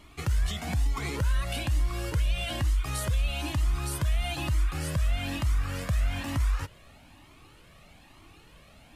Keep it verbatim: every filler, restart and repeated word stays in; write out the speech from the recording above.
Keep moving. Rocking, reeling, swinging, swaying, swaying.